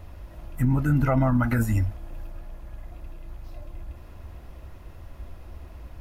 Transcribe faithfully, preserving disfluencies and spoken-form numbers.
in Modern Drummer magazine.